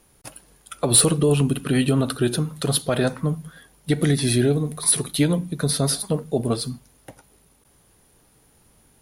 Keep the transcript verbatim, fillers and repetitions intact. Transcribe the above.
Обзор должен быть проведен открытым, транспарентным, деполитизированным, конструктивным и консенсусным образом.